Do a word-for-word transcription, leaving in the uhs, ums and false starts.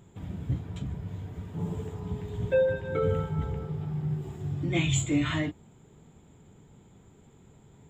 Nächste Halt.